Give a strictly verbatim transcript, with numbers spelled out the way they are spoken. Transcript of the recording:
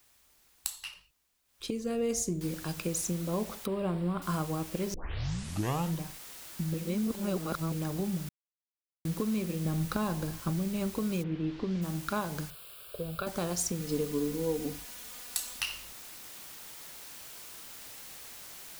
Kizza Besigye akeesimbaho kutoorana aha bwapurezidenti bwa Uganda omu muringo gumwe ogwa bibiri na bumwe, enkumi ibiri na mukaaga hamwe n'enkumi ibiri ikumi na mukaaga kwonka atarasingire bururi obwo.